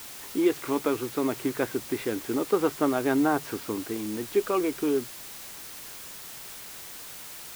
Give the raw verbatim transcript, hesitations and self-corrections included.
i jest kwota rzucona kilkaset tysięcy, no to zastanawia, na co są te inne. Gdziekolwiek